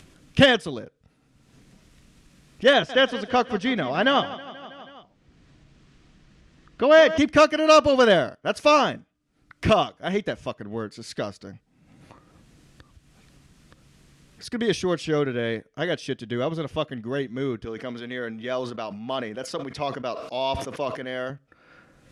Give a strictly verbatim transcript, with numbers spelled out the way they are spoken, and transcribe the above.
Cancel it. Yes, Stance was a cuck for Gino. I know. Go ahead. Keep cucking it up over there. That's fine. Cuck. I hate that fucking word. It's disgusting. It's going to be a short show today. I got shit to do. I was in a fucking great mood till he comes in here and yells about money. That's something we talk about off the fucking air.